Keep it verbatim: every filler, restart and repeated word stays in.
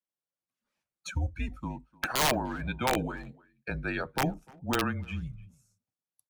Two people cower in a doorway and they are both wearing jeans.